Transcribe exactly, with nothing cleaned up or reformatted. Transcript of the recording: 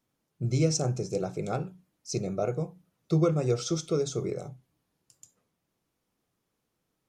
Días antes de la final, sin embargo, tuvo el mayor susto de su vida.